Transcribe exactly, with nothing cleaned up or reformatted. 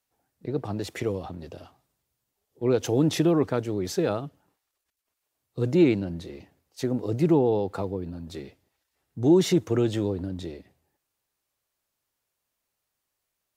이거 반드시 필요합니다. 우리가 좋은 지도를 가지고 있어야 어디에 있는지, 지금 어디로 가고 있는지, 무엇이 벌어지고 있는지